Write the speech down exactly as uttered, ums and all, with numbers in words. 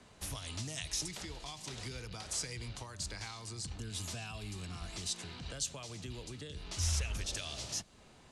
Find next. We feel awfully good about saving parts to houses. There's value in our history. That's why we do what we do. Salvage Dogs.